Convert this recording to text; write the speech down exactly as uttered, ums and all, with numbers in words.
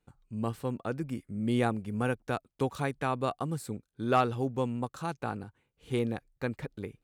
ꯃꯐꯝ ꯑꯗꯨꯒꯤ ꯃꯤꯌꯥꯝꯒꯤ ꯃꯔꯛꯇ ꯇꯣꯈꯥꯏ ꯇꯥꯕ ꯑꯃꯁꯨꯡ ꯂꯥꯜꯍꯧꯕ ꯃꯈꯥ ꯇꯥꯅ ꯍꯦꯟꯅ ꯀꯟꯈꯠꯂꯦ꯫